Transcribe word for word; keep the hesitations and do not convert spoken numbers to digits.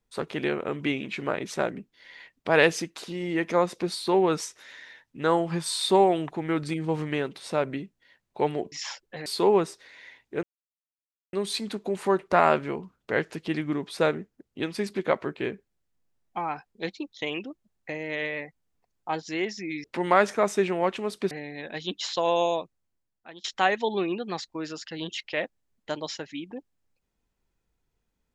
só aquele ambiente mais, sabe? Parece que aquelas pessoas não ressoam com o meu desenvolvimento, sabe? Como Isso, é, pessoas, eu não sinto confortável perto daquele grupo, sabe? E eu não sei explicar por quê. ah, eu te entendo. É, às vezes, Por mais que elas sejam ótimas pessoas, é, a gente só, a gente tá evoluindo nas coisas que a gente quer da nossa vida.